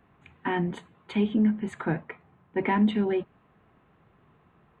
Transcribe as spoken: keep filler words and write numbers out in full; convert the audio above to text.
and, taking up his crook, began to awaken